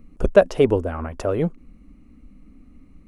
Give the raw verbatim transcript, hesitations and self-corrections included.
Put that table down, I tell you.